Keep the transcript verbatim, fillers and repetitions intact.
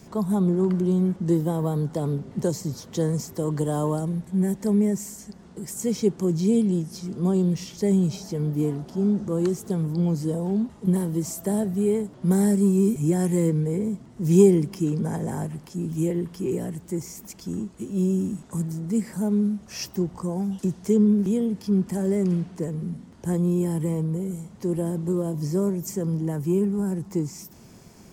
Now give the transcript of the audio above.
Kocham Lublin, bywałam tam dosyć często, grałam. Natomiast chcę się podzielić moim szczęściem wielkim, bo jestem w muzeum na wystawie Marii Jaremy, wielkiej malarki, wielkiej artystki i oddycham sztuką i tym wielkim talentem pani Jaremy, która była wzorcem dla wielu artystów.